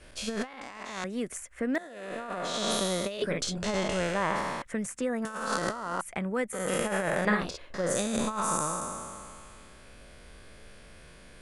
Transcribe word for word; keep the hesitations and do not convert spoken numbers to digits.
to prevent our youths familiar with vagrant and predatory life from stealing off the logs and woods in the cover of the night was impossible.